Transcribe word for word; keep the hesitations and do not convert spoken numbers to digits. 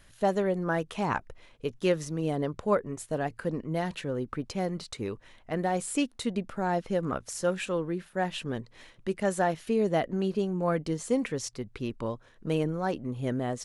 feather in my cap. It gives me an importance that I couldn't naturally pretend to, and I seek to deprive him of social refreshment because I fear that meeting more disinterested people may enlighten him as